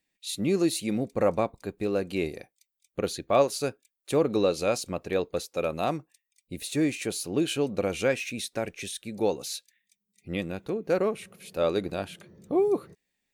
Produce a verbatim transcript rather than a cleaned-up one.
Снилась ему прабабка Пелагея. Просыпался, тер глаза, смотрел по сторонам и все еще слышал дрожащий старческий голос. «Не на ту дорожку встал Игнашка. Ух!